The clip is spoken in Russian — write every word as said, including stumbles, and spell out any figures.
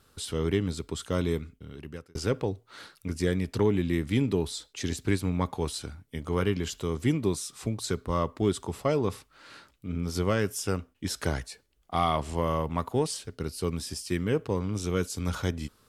В свое время запускали ребята из Apple, где они троллили Windows через призму macOS и говорили, что Windows, функция по поиску файлов, называется «искать», а в macOS, операционной системе Apple, она называется «находить».